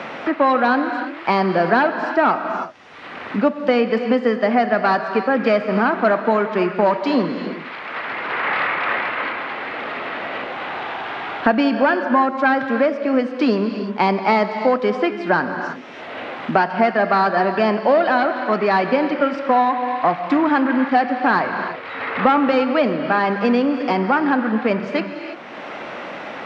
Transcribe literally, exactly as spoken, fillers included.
Four runs and the rout stops. Gupte dismisses the Hyderabad skipper Jaisimha for a paltry fourteen. Habib once more tries to rescue his team and adds forty-six runs. But Hyderabad are again all out for the identical score of two hundred thirty-five. Bombay win by an innings and one hundred twenty-six